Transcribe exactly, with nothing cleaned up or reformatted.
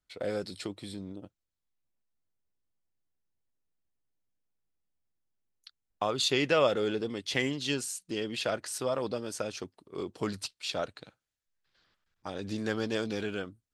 Evet, o çok üzünlü. Abi şey de var, öyle deme. Changes diye bir şarkısı var. O da mesela çok e, politik bir şarkı. Hani dinlemeni öneririm.